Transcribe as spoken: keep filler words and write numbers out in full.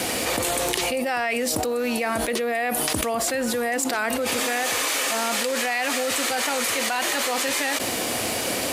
Hey guys, तो यहाँ पे जो है प्रोसेस जो है स्टार्ट हो चुका है। ब्लो ड्रायर हो चुका था, उसके बाद का प्रोसेस है।